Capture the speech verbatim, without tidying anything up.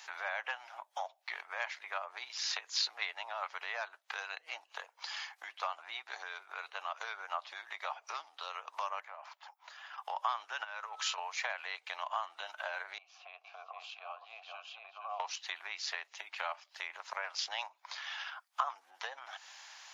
världen och världsliga vishetsmeningar, för det hjälper inte, utan vi behöver denna övernaturliga, underbara kraft. Och anden är också kärleken, och anden är vishet för oss. Ja, Jesus ger oss till vishet, till kraft, till frälsning. Anden